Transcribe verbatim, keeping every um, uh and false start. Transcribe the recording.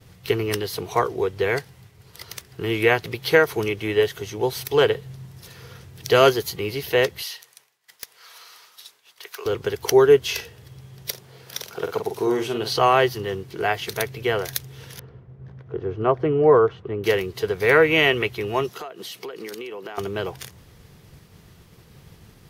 getting into some heartwood there. And you have to be careful when you do this because you will split it. If it does, it's an easy fix. Just take a little bit of cordage, cut a couple grooves on the sides, and then lash it back together. Because there's nothing worse than getting to the very end, making one cut and splitting your needle down the middle.